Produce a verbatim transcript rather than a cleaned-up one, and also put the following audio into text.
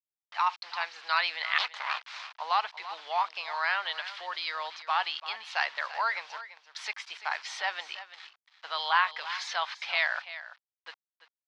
oftentimes is not even accurate. A lot of people walking around in a forty-year-old's body inside their organs are sixty-five, seventy for the lack of self-care.